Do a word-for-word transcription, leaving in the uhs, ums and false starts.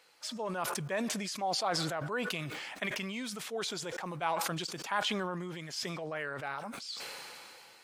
flexible enough to bend to these small sizes without breaking, and it can use the forces that come about from just attaching or removing a single layer of atoms.